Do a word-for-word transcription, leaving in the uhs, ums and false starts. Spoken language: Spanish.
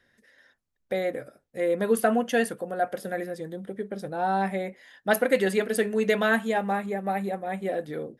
Pero eh, me gusta mucho eso, como la personalización de un propio personaje. Más porque yo siempre soy muy de magia, magia, magia, magia. Yo